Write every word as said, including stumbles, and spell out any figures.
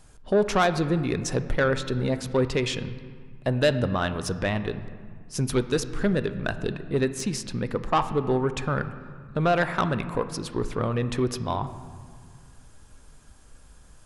Whole tribes of Indians had perished in the exploitation, and then the mine was abandoned, since with this primitive method it had ceased to make a profitable return, no matter how many corpses were thrown into its maw.